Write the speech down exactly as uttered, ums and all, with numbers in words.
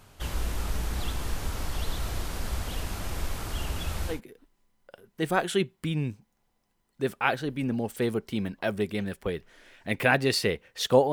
Like, they've actually been, they've actually been the more favoured team in every game they've played. And can I just say, Scotland